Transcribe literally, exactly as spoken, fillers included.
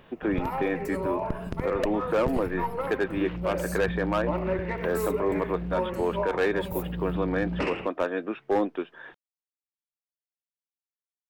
E tem sido a resolução, mas cada dia que passa crescem mais. São problemas relacionados com as carreiras, com os descongelamentos, com as contagens dos pontos,